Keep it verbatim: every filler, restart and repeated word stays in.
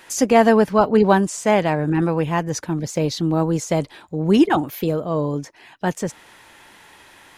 Together with what we once said, I remember we had this conversation where we said, we don't feel old, but to